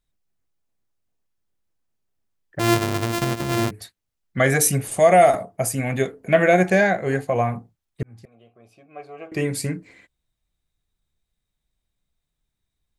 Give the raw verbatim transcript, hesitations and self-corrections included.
Caramba, muito bonito. Mas assim, fora, assim, onde eu... Na verdade, até eu ia falar que não tinha ninguém conhecido, mas hoje eu tenho sim.